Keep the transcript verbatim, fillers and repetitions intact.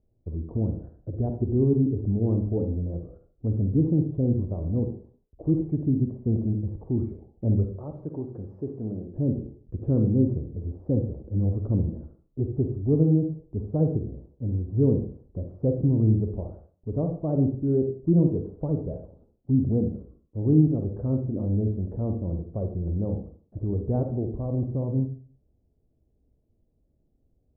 every corner. Adaptability is more important than ever. When conditions change without notice, quick strategic thinking is crucial. And with obstacles consistently impending, determination is essential in overcoming them. It's this willingness, decisiveness, and resilience that sets Marines apart. With our fighting spirit, we don't just fight battles, we win them. Marines are the constant our nation counts on to fight the unknown. And through adaptable problem solving,